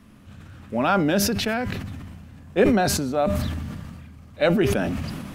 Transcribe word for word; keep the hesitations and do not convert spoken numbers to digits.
When I miss a check, it messes up everything.